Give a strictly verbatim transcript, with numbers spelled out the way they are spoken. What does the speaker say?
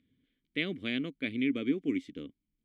তেওঁ ভয়ানক কাহিনীৰ বাবেও পৰিচিত।